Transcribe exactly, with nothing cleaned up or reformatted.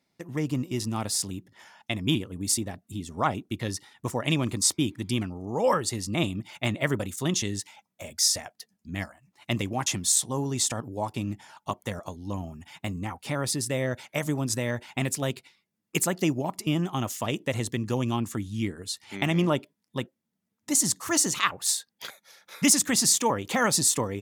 that Regan is not asleep. And immediately we see that he's right, because before anyone can speak, the demon roars his name and everybody flinches except Merrin. And they watch him slowly start walking up there alone. And now Karis is there, everyone's there, and it's like it's like they walked in on a fight that has been going on for years. Mm. And I mean, like, like this is Chris's house. This is Chris's story, Karis' story.